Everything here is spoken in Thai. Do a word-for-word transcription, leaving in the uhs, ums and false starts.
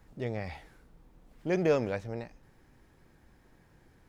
ยังไงเรื่องเดิมอยู่แล้วใช่ไหมเนี่ย